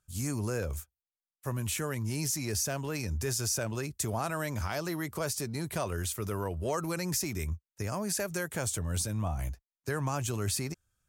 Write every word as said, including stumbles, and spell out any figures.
you live. From ensuring easy assembly and disassembly to honoring highly requested new colors for their award-winning seating, they always have their customers in mind. Their modular seating...